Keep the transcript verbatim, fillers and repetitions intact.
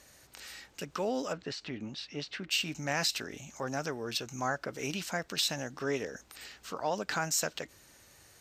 The goal of the students is to achieve mastery, or in other words, a mark of eighty-five percent or greater for all the concept